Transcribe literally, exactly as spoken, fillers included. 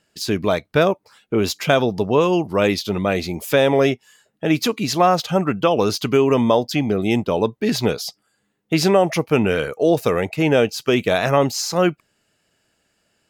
Sue Black-Pelt, who has travelled the world, raised an amazing family, and he took his last one hundred dollars to build a multi-million dollar business. He's an entrepreneur, author and keynote speaker, and I'm so